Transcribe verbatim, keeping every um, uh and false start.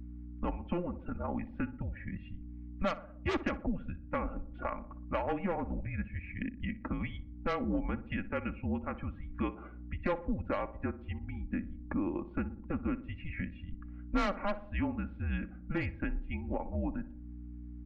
那我们中文称它为深度学习。那要讲故事当然很长，然后要努力的去学也可以。但我们简单的说，它就是一个比较复杂、比较精密的一个深这个机器学习。那它使用的是类神经网络的